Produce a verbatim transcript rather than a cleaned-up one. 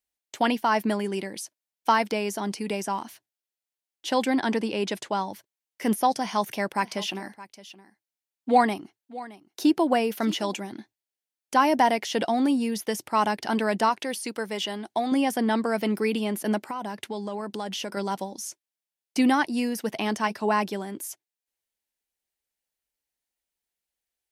twenty-five milliliters, five days on, two days off. Children under the age of twelve. Consult a healthcare practitioner. Warning. Warning. Keep away from children. Diabetics should only use this product under a doctor's supervision only as a number of ingredients in the product will lower blood sugar levels. Do not use with anticoagulants.